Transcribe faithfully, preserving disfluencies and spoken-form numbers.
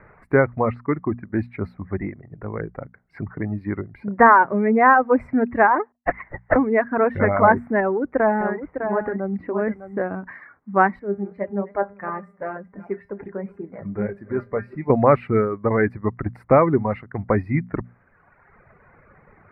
Так, Маш, сколько у тебя сейчас времени? Давай так, синхронизируемся. Да, у меня восемь утра. У меня хорошее, да. классное утро. утро. Вот оно началось с вашего замечательного подкаста. Спасибо, что пригласили. Да, тебе спасибо. Маша, давай я тебя представлю. Маша композитор.